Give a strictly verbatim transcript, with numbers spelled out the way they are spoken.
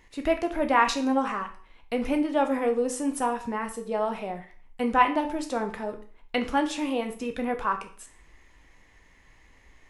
She picked up her dashing little hat and pinned it over her loose and soft mass of yellow hair, and buttoned up her storm coat and plunged her hands deep in her pockets.